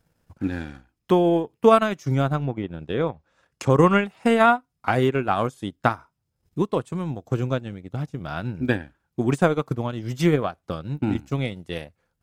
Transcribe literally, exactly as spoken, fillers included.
네. 또, 또 하나의 중요한 항목이 있는데요. 결혼을 해야 아이를 낳을 수 있다. 이것도 어쩌면 뭐 고정관념이기도 하지만 네. 우리 사회가 그동안에 유지해왔던 음. 일종의 이제